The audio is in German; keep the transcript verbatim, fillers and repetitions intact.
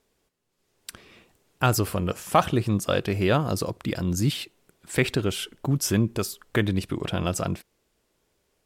Also von der fachlichen Seite her, also ob die an sich fechterisch gut sind, das könnt ihr nicht beurteilen als Anfänger.